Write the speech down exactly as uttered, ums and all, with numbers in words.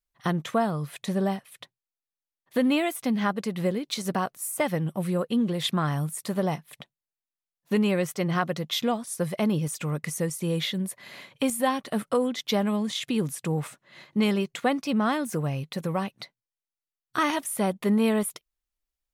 and twelve to the left. The nearest inhabited village is about seven of your English miles to the left. The nearest inhabited Schloss of any historic associations is that of Old General Spielsdorf, nearly twenty miles away to the right. I have said the nearest